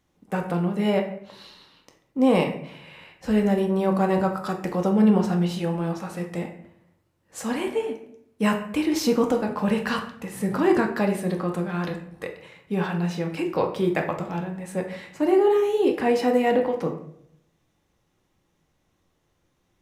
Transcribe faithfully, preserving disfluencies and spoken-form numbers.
だったので、ねえ、それなりにお金がかかって子供にも寂しい思いをさせて、それでやってる仕事がこれかってすごいがっかりすることがあるっていう話を結構聞いたことがあるんです。それぐらい会社でやること